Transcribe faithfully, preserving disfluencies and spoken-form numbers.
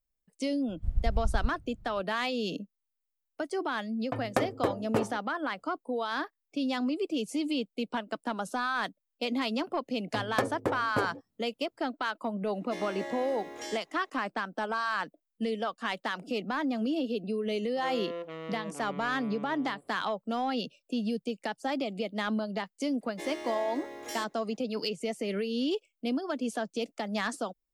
จึงแต่บ่สามารถติดต่อได้ปัจจุบันอยู่แขวงเซกองยังมีชาวบ้านหลายครอบครัวที่ยังมีวิถีชีวิตติดพันกับธรรมชาติเห็นให้ยังพบเห็นการล่าสัตว์ป่าและเก็บเครื่องป่าของดงเพื่อบริโภคและค้าขายตามตลาดหรือหลอกขายตามเขตบ้านยังมีให้เห็นอยู่เรื่อยๆดังชาวบ้านอยู่บ้านดักตาออกน้อยที่อยู่ติดกับชายแดนเวียดนามเมืองดักจึงแขวงเซกองกล่าวต่อวิทยุเอเชียเสรีในเมื่อวันที่ยี่สิบเจ็ดกันยายน